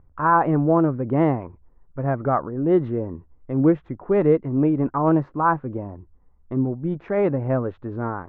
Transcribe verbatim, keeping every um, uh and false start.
I am one of the gang, but have got religion, and wish to quit it and lead an honest life again, and will betray the hellish design.